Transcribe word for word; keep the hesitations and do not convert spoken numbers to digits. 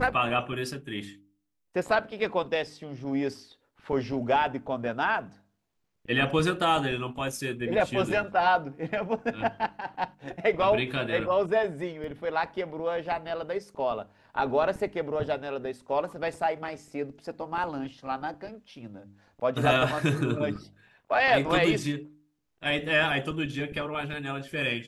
sabe... pagar por isso é triste. Você sabe o que, que acontece se um juiz for julgado e condenado? Ele é aposentado, ele não pode ser demitido. Ele é aposentado. Ele é, aposentado. É. É, igual, é igual o Zezinho, ele foi lá e quebrou a janela da escola. Agora você quebrou a janela da escola, você vai sair mais cedo para você tomar lanche lá na cantina. Pode ir lá é. tomar seu lanche. É, aí, não é isso? Dia, aí, é, aí todo dia quebra uma janela diferente.